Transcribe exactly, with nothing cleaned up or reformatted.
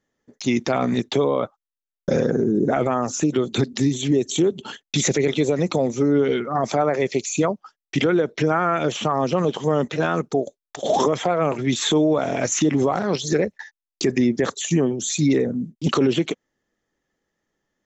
qui est en état euh, avancé là, de désuétude. Puis ça fait quelques années qu'on veut en faire la réfection. Puis là, le plan a changé. On a trouvé un plan pour, pour refaire un ruisseau à, à ciel ouvert, je dirais, qui a des vertus aussi euh, écologiques